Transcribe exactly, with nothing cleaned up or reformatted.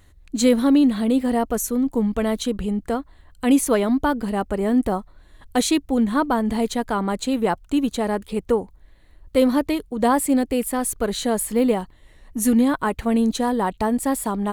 जेव्हा मी न्हाणीघरापासून कुंपणाची भिंत आणि स्वयंपाकघरापर्यंत अशी पुन्हा बांधायच्या कामाची व्याप्ती विचारात घेतो, तेव्हा ते उदासीनतेचा स्पर्श असलेल्या जुन्या आठवणींच्या लाटांचा सामना